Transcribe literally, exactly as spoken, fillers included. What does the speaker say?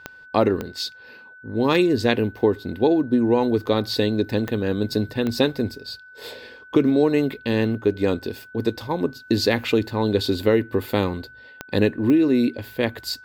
utterance. Why is that important? What would be wrong with God saying the Ten Commandments in ten sentences? Good morning and good Yontif. What the Talmud is actually telling us is very profound, and it really affects